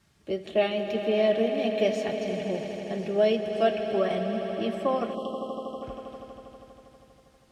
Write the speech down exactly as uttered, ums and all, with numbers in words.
Bydd rhaid i fi yrru neges atyn nhw yn dweud fod Gwen i ffwrdd.